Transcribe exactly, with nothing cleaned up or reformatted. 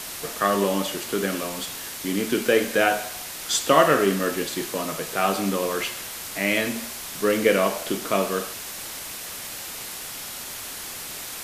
for car loans, for student loans, you need to take that starter emergency fund of a thousand dollars and bring it up to cover